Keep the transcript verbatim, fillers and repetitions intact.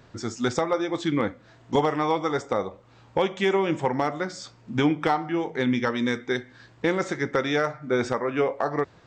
Les habla Diego Sinue, gobernador del estado. Hoy quiero informarles de un cambio en mi gabinete en la Secretaría de Desarrollo Agropecuario.